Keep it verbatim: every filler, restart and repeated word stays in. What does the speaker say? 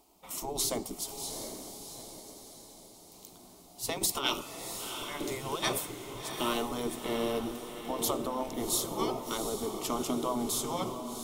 Full sentences. Same style. Where do you live? I live in Port Shandong in Suwon. I live in Cheongsam in Suwon.